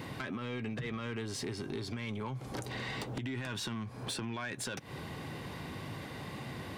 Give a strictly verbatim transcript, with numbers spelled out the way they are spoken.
Night mode and day mode is, is, is manual. You do have some, some lights up